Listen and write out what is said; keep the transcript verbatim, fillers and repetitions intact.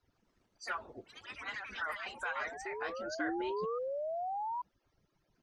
So, I can start making